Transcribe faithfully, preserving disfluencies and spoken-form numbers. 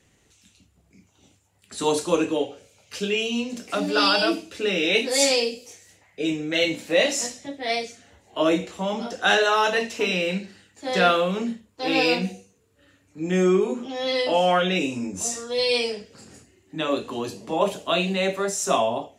So it's going to go cleaned a Clean lot of plates plate. in Memphis. I pumped a lot of tin down in New Orleans. Orleans. Now it goes, but I never saw